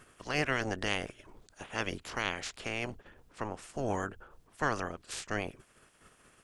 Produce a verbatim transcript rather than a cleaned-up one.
Later in the day, a heavy crash came from a ford further up the stream.